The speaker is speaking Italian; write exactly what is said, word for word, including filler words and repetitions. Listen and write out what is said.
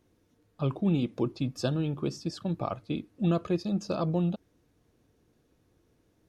Alcuni ipotizzano in questi scomparti una presenza abbondante